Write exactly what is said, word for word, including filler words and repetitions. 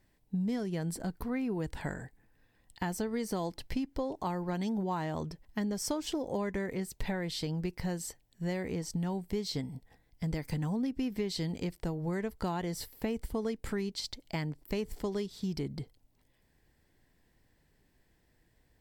Millions agree with her. As a result, people are running wild, and the social order is perishing because there is no vision, and there can only be vision if the Word of God is faithfully preached and faithfully heeded.